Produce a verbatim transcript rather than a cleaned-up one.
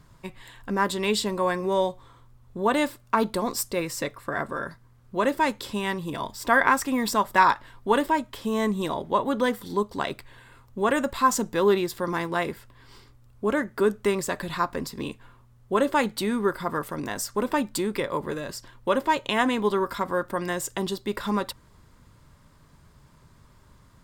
imagination going, well, what if I don't stay sick forever? What if I can heal? Start asking yourself that. What if I can heal? What would life look like? What are the possibilities for my life? What are good things that could happen to me? What if I do recover from this? What if I do get over this? What if I am able to recover from this and just become a